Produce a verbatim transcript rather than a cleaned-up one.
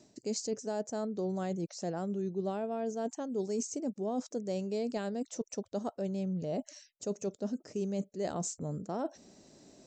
geçecek zaten. Dolunay'da yükselen duygular var zaten. Dolayısıyla bu hafta dengeye gelmek çok çok daha önemli. Çok çok daha kıymetli aslında.